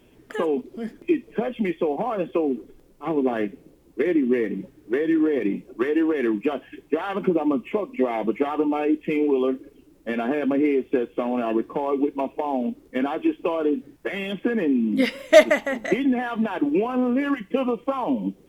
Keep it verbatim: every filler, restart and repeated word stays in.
So it touched me so hard, and so I was like, ready, ready, ready, ready, ready, ready. Dri- driving because I'm a truck driver, driving my eighteen-wheeler, and I had my headsets on, and I record with my phone, and I just started dancing and didn't have not one lyric to the song.